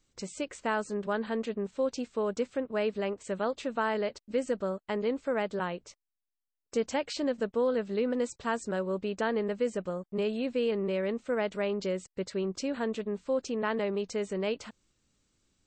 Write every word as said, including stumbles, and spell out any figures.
to six thousand one hundred forty-four different wavelengths of ultraviolet, visible, and infrared light. Detection of the ball of luminous plasma will be done in the visible, near U V and near infrared ranges, between two hundred forty nanometers and eight